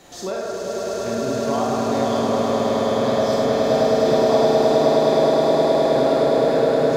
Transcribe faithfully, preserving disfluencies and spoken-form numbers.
Slip, and then drop it down.